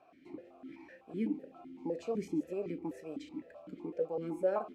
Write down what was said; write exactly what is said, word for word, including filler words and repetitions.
И для чего бы сделали подсвечник? Какой-то был азарт.